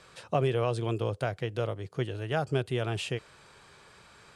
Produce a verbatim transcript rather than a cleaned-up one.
amiről azt gondolták egy darabig, hogy ez egy átmeneti jelenség.